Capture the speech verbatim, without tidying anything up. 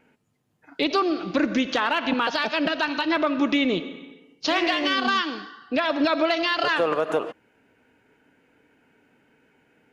Itu berbicara di masa akan datang. Tanya Bang Budi ini. Saya nggak ngarang, nggak nggak boleh ngarang. Betul betul.